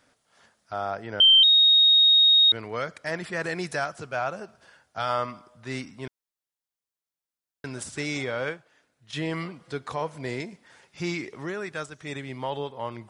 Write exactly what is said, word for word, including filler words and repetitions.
uh, you know, even work. And if you had any doubts about it, um, the you know, and the C E O, Jim Duchovny, he really does appear to be modeled on